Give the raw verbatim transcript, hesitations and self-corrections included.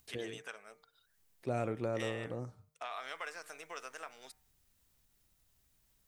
quería el Sí, internet. claro, claro, la Eh, verdad. a, a mí me parece bastante importante la música